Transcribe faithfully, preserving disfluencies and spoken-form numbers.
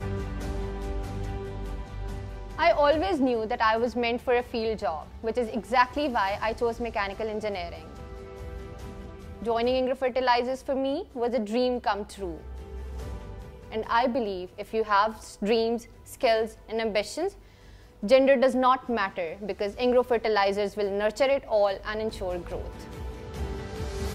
I always knew that I was meant for a field job, which is exactly why I chose mechanical engineering. Joining Ingra Fertilizers for me was a dream come true. And I believe if you have dreams, skills, and ambitions, gender does not matter because Ingra Fertilizers will nurture it all and ensure growth.